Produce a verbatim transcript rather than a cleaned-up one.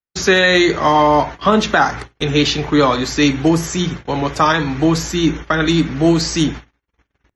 say uh, hunchback in Haitian Creole. You say Bossi one more time. Bossi. Finally, Bossi.